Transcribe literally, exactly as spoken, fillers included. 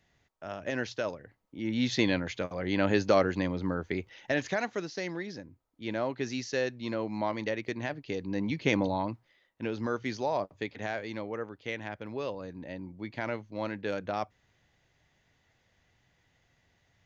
uh, Interstellar. You, you've seen Interstellar. You know, his daughter's name was Murphy. And it's kind of for the same reason, you know, because he said, you know, mommy and daddy couldn't have a kid. And then you came along and it was Murphy's Law. If it could have, you know, whatever can happen will. And, and we kind of wanted to adopt